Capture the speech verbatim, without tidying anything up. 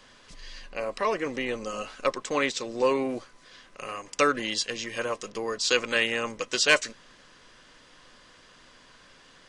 Uh, probably going to be in the upper twenties to low um, thirties as you head out the door at seven A M But this afternoon